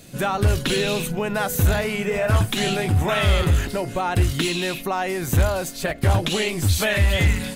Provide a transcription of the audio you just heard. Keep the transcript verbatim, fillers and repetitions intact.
Dollar bills when I say that I'm feeling grand. Nobody in there fly as us, check our wingspan.